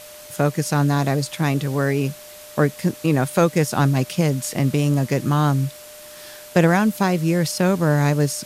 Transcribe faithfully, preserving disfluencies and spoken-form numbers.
focus on that. I was trying to worry or, you know, focus on my kids and being a good mom. But around five years sober, I was